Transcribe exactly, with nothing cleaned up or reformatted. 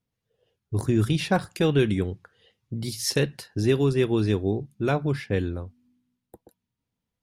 Rue Richard Coeur de Lion, dix-sept, zéro zéro zéro La Rochelle